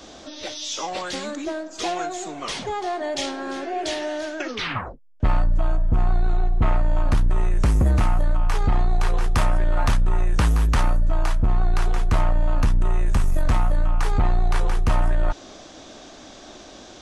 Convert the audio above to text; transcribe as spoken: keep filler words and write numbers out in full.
Sean, you be doing too much.